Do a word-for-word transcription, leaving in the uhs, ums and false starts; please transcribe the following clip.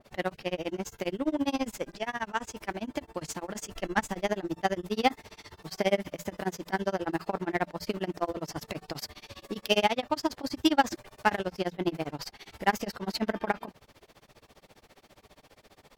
Espero que en este lunes, ya básicamente, pues ahora sí que más allá de la mitad del día, usted esté transitando de la mejor manera posible en todos los aspectos y que haya cosas positivas para los días venideros. Gracias como siempre por acompañarnos.